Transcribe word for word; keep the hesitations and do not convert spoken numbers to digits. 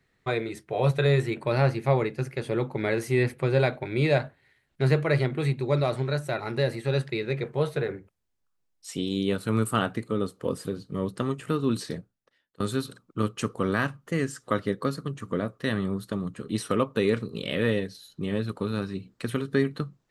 de mis postres y cosas así favoritas que suelo comer así después de la comida. No sé, por ejemplo, si tú cuando vas a un restaurante así sueles pedir de qué postre. Sí, yo soy muy fanático de los postres. Me gusta mucho lo dulce. Entonces, los chocolates, cualquier cosa con chocolate a mí me gusta mucho. Y suelo pedir nieves, nieves o cosas así. ¿Qué sueles pedir tú?